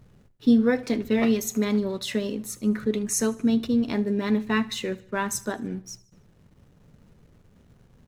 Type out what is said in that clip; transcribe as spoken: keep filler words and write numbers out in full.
He worked at various manual trades, including soap making and the manufacture of brass buttons.